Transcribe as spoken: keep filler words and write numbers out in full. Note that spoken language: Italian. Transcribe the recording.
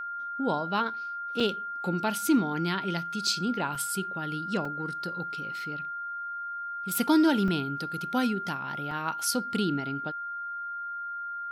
uova e con parsimonia i latticini grassi quali yogurt o kefir. Il secondo alimento che ti può aiutare a sopprimere in qualche